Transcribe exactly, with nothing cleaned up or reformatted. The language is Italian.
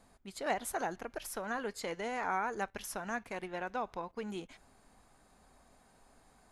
Viceversa, l'altra persona lo cede alla persona che arriverà dopo. Quindi